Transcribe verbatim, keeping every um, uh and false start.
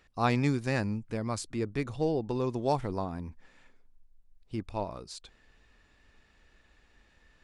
I knew then there must be a big hole below the water line. He paused.